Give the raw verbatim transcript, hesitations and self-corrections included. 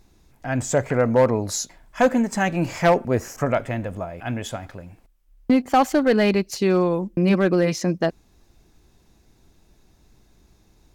and circular models. How can the tagging help with product end of life and recycling? It's also related to new regulations that